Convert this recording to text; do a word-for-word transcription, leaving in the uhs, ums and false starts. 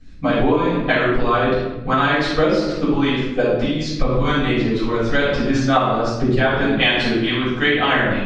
My boy, I replied, when I expressed the belief that these Papuan natives were a threat to his nautilus, the captain answered me with great irony.